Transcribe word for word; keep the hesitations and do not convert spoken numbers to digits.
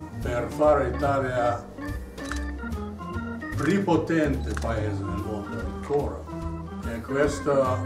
per fare l'Italia prepotente paese nel mondo ancora. E questo